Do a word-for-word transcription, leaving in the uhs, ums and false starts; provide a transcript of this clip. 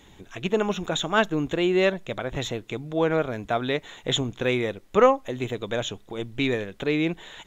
Aquí tenemos un caso más de un trader que parece ser que bueno, es rentable, es un trader pro, él dice que opera su, vive del trading